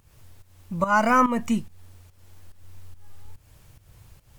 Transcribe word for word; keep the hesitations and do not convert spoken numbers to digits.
Baramati,